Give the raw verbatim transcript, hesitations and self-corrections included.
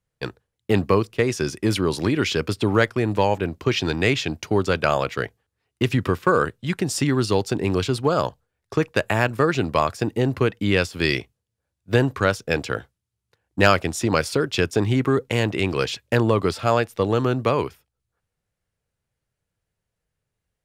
In both cases, Israel's leadership is directly involved in pushing the nation towards idolatry. If you prefer, you can see your results in English as well. Click the Add Version box and input E S V. Then press Enter. Now I can see my search hits in Hebrew and English, and Logos highlights the lemma in both.